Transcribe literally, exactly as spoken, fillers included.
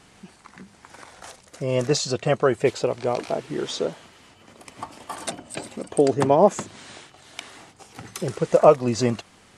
And this is a temporary fix that I've got back here, so I'm going to pull him off and put the uglies in.